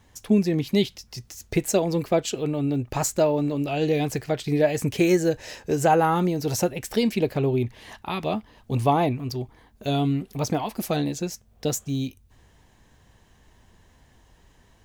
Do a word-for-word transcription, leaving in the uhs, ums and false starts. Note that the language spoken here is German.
Das tun sie nämlich nicht. Die Pizza und so ein Quatsch und, und, und Pasta und, und all der ganze Quatsch, den die da essen, Käse, Salami und so, das hat extrem viele Kalorien. Aber, und Wein und so. Ähm, was mir aufgefallen ist, ist, dass die